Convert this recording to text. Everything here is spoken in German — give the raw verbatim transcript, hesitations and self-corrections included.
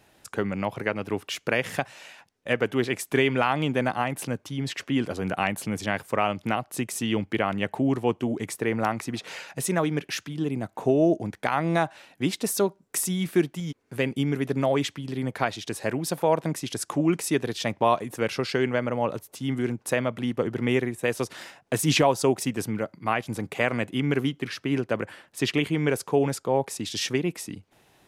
Das können wir nachher noch darauf sprechen. Eben, du hast extrem lange in diesen einzelnen Teams gespielt. Also in den einzelnen, es war eigentlich vor allem die Nazi und Piranha Chur, wo du extrem lang warst. Es sind auch immer Spielerinnen gekommen und gegangen. Wie war das so für dich, wenn immer wieder neue Spielerinnen kamen? Ist das herausfordernd? Ist das cool? Oder hättest du gedacht, es wäre schon schön, wenn wir mal als Team zusammenbleiben über mehrere Saisons? Es war ja auch so, dass wir meistens einen Kern nicht immer weiter gespielt, aber es war gleich immer ein Kohn Gehen. Ist das schwierig?